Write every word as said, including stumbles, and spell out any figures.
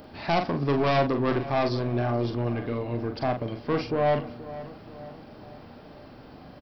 half of the weld that we're depositing now is going to go over top of the first weld.